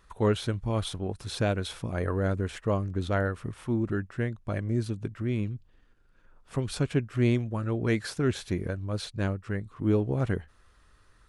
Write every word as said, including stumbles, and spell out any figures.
Of course, impossible to satisfy a rather strong desire for food or drink by means of the dream. From such a dream one awakes thirsty and must now drink real water.